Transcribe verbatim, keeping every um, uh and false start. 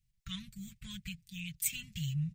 港股破跌逾千點。